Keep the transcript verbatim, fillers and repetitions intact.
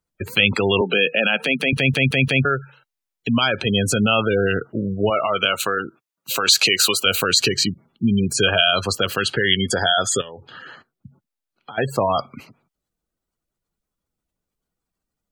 to think a little bit. And I think, think, think, think, think, think, in my opinion, it's another, what are their first, first kicks? What's their first kicks you, you need to have? What's that first pair you need to have? So I thought